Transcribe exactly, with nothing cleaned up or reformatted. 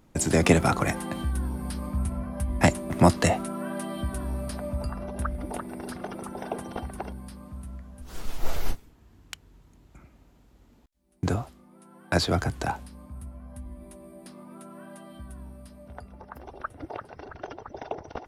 やつでよければこれ。はい、持って。どう？味わかった？